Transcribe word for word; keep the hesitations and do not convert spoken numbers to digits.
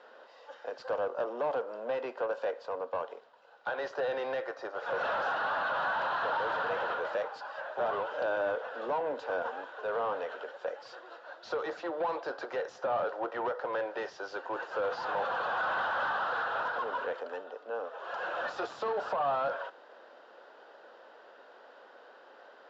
It's got a, a lot of medical effects on the body. And is there any negative effects? Well, those are negative effects. But uh, long term, there are negative effects. So if you wanted to get started, would you recommend this as a good first smoke? I wouldn't recommend it, no. So, so far,